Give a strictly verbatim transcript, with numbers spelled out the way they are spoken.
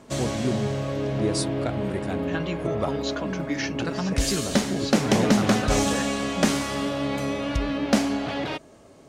podium, dia suka memberikan khutbah. Rekaman kecil Bang, itu